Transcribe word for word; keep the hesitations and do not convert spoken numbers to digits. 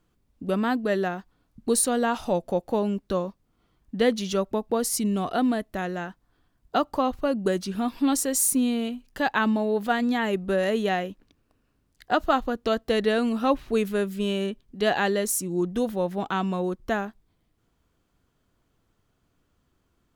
Gbe ma gbe la, kposɔ la xɔ kɔkɔ ŋutɔ. Ɖe dzidzɔkpɔkpɔ si nɔ eme ta la, ekɔ eƒe gbe dzi hexlɔ̃ sesĩe ke amewo va nyae be eyae. Eƒe aƒetɔ te ɖe eŋu heƒoe vevie ɖe ale si wòdo vɔvɔ̃ amewo ta.